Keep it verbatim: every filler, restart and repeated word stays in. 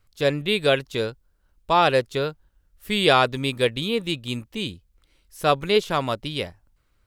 चंडीगढ़ च भारत च फी आदमी गड्डियें दी गिनती सभनें शा मती ऐ।